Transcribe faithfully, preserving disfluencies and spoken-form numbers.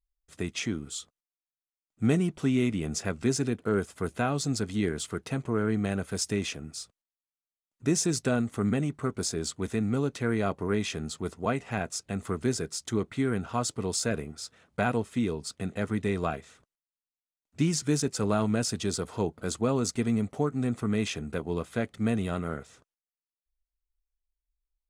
if they choose. Many Pleiadians have visited Earth for thousands of years for temporary manifestations. This is done for many purposes within military operations with white hats and for visits to appear in hospital settings, battlefields and everyday life. These visits allow messages of hope as well as giving important information that will affect many on Earth.